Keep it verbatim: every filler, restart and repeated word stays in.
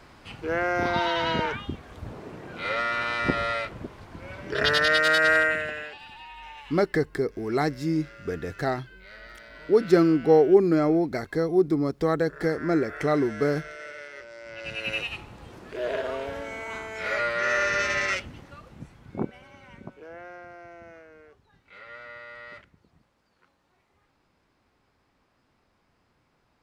Mekeke o la dzi gbe ɖeka. Wodze ŋgɔ wo nɔewo gake wo dometɔ aɖeke mele klalo be